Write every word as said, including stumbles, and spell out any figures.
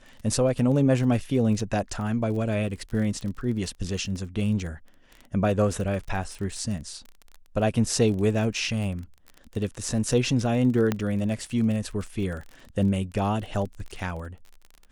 and so I can only measure my feelings at that time by what I had experienced in previous positions of danger, and by those that I have passed through since. But I can say without shame that if the sensations I endured during the next few minutes were fear, then may God help the coward.